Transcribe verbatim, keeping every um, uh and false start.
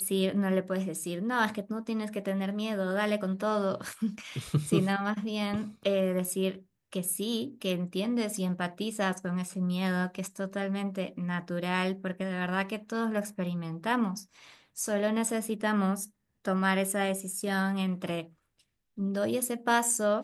Sí, no le puedes decir, no, es que no tienes que tener miedo, dale con todo, sino más bien eh, decir que sí, que entiendes y empatizas con ese miedo, que es totalmente natural, porque de verdad que todos lo experimentamos. Solo necesitamos tomar esa decisión entre doy ese paso